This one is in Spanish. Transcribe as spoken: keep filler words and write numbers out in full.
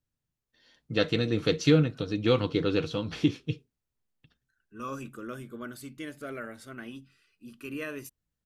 Ya tienes la infección, entonces yo no quiero ser zombie. Lógico, lógico. Bueno, sí, tienes toda la razón ahí. Y quería decir